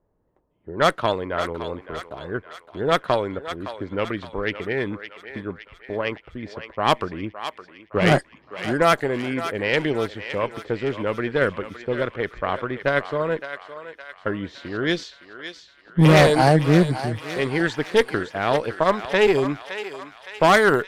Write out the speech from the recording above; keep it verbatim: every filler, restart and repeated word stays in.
You're not calling nine one one for a fire. You're not calling the police because nobody's breaking in to your blank piece of property, right? You're not going to need an ambulance to show up because there's nobody there, but you still got to pay property tax on it? Are you serious? Yeah, and, I agree with you. And here's the kicker, Al. If I'm paying fire